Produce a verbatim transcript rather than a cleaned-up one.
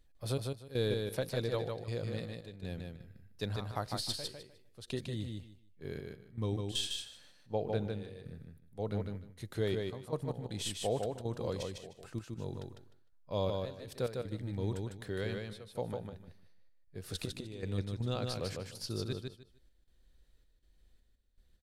Og så, og så øh, faldt jeg lidt over her med, med den, øh, den har faktisk tre forskellige øh, modes, hvor den, den, hvor den, den kan køre i comfort mode, i sport mode og i sport plus mode. Og efter, efter hvilken mode man kører i, så får man øh, forskellige nul hundrede accelerationstider. Det